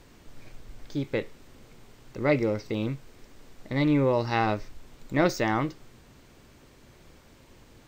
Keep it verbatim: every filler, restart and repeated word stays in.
keep it the regular theme, and then you will have no sound,